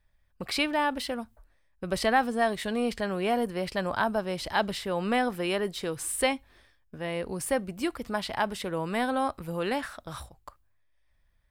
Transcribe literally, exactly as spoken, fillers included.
מקשיב לאבא שלו. ובשלב הזה הראשוני יש לנו ילד ויש לנו אבא, ויש אבא שאומר וילד שעושה, והוא עושה בדיוק את מה שאבא שלו אומר לו, והולך רחוק.